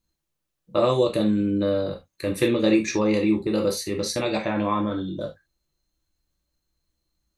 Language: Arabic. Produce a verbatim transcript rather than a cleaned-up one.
اه هو كان كان فيلم غريب شويه ليه وكده، بس بس نجح يعني وعمل.